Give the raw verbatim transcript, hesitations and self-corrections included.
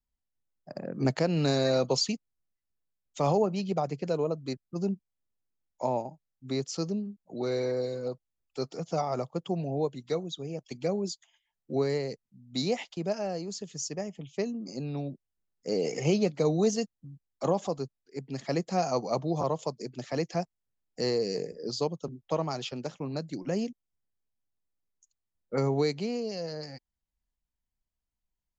مكان آه، بسيط. فهو بيجي بعد كده الولد بيتصدم. اه، بيتصدم وتتقطع علاقتهم وهو بيتجوز وهي بتتجوز. وبيحكي بقى يوسف السباعي في الفيلم انه آه، هي اتجوزت، رفضت ابن خالتها او ابوها رفض ابن خالتها، آه، الضابط المحترم، علشان دخله المادي قليل. آه، وجه.